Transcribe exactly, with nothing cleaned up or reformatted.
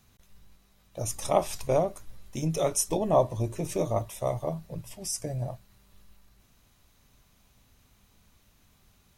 Das Kraftwerk dient als Donaubrücke für Radfahrer und Fußgänger.